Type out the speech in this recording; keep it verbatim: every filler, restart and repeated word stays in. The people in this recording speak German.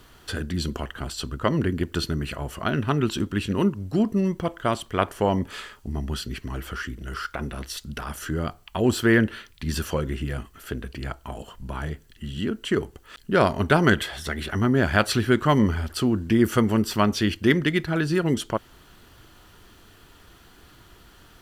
diesen Podcast zu bekommen. Den gibt es nämlich auf allen handelsüblichen und guten Podcast-Plattformen und man muss nicht mal verschiedene Standards dafür auswählen. Diese Folge hier findet ihr auch bei YouTube. Ja, und damit sage ich einmal mehr herzlich willkommen zu D fünfundzwanzig, dem Digitalisierungspodcast.